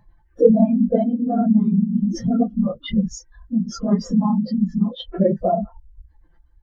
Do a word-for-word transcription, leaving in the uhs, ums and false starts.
The name Benin Narnain means "hill of notches" and describes the mountain's notched profile.